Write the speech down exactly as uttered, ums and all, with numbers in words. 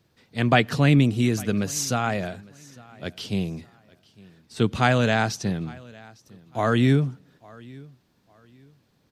and by claiming he is the Messiah, a king. So Pilate asked him, "Are you?"